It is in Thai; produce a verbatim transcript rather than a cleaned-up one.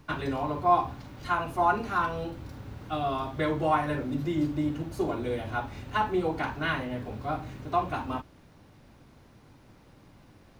เลยเนาะแล้วก็ทางฟรอนต์ทางเบลบอยอะไรแบบนี้ดีดีทุกส่วนเลยครับถ้ามีโอกาสหน้ายังไงผมก็จะต้องกลับมา